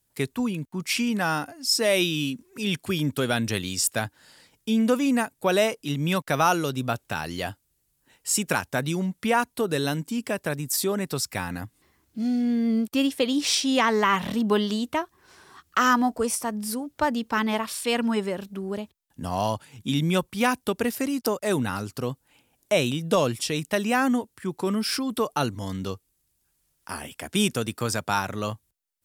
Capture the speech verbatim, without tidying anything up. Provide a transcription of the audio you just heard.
che tu in cucina sei il quinto evangelista. Indovina qual è il mio cavallo di battaglia. Si tratta di un piatto dell'antica tradizione toscana. Mm, ti riferisci alla ribollita? Amo questa zuppa di pane raffermo e verdure. No, il mio piatto preferito è un altro. È il dolce italiano più conosciuto al mondo. Hai capito di cosa parlo?